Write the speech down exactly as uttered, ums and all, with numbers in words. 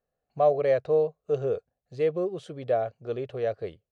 मावग्रायाथ' ओहो जेबो उसुबिदा गोलैथ'याखै।